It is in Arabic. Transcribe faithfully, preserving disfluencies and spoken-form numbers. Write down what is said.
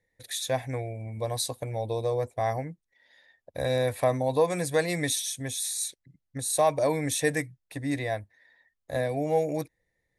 الشحن وبنسق الموضوع دوت معاهم. آه، فالموضوع بالنسبة لي مش مش مش صعب قوي، مش هيدك كبير يعني. آه،